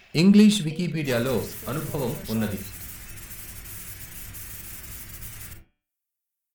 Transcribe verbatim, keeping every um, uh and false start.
English వికీపీడియాలో అనుభవం ఉన్నది.